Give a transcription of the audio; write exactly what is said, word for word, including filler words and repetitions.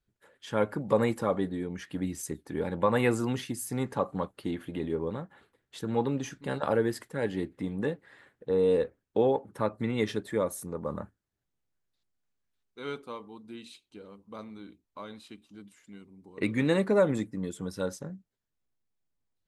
Şarkı bana hitap ediyormuş gibi hissettiriyor. Hani bana yazılmış hissini tatmak keyifli geliyor bana. İşte modum düşükken de arabeski tercih ettiğimde e, o tatmini yaşatıyor aslında bana. Evet abi, o değişik ya. Ben de aynı şekilde düşünüyorum bu E, arada. günde ne kadar müzik dinliyorsun mesela sen?